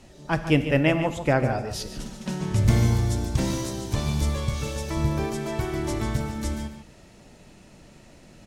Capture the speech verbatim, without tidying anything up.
a quien tenemos que agradecer.